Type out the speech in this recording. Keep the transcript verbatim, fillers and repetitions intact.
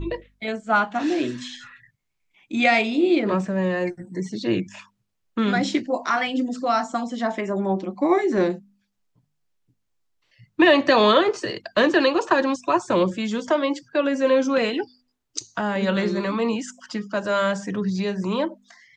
Exatamente. E aí, Nossa, é desse jeito. mas Hum. tipo, além de musculação, você já fez alguma outra coisa? Meu, então, antes, antes eu nem gostava de musculação. Eu fiz justamente porque eu lesionei o joelho. Aí eu lesionei o Uhum. menisco, tive que fazer uma cirurgiazinha.